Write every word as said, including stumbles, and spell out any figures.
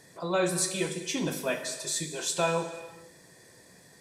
allows the skier to tune the flex to suit their style